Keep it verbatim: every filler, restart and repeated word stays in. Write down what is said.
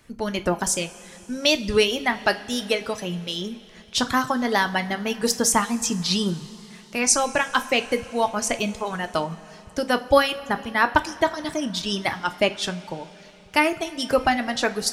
po nito kasi midway ng pagtigil ko kay May, tsaka ko nalaman na may gusto sa akin si Jean. Kaya sobrang affected po ako sa info na to. To the point na pinapakita ko na kay Jean ang affection ko kahit na hindi ko pa naman siya gusto.